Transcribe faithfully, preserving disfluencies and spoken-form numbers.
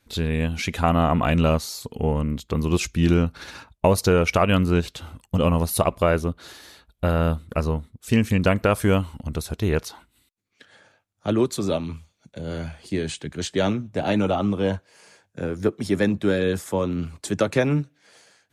die Schikane am Einlass und dann so das Spiel aus der Stadionsicht und auch noch was zur Abreise. Äh, also vielen, vielen Dank dafür und das hört ihr jetzt. Hallo zusammen, äh, hier ist der Christian. Der ein oder andere äh, wird mich eventuell von Twitter kennen.